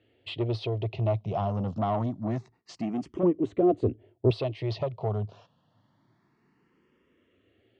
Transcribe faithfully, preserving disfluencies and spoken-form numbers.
Initiative has served to connect the island of Maui with Stevens Point, Wisconsin, where Century is headquartered.